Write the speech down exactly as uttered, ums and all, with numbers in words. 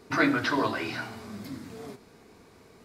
prematurely.